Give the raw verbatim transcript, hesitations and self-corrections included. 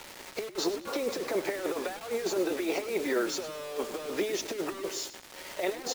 It was looking to compare the values and the behaviors of these two groups, and as